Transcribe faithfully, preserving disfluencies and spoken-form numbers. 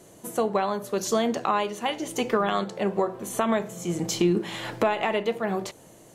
so well in Switzerland, I decided to stick around and work the summer of season two, but at a different hotel.